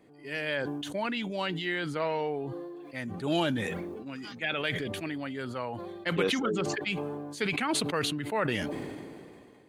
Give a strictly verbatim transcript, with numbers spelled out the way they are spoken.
Yeah, twenty-one years old and doing it. When you got elected at twenty-one years old. And but yes, you was a city city council person before then.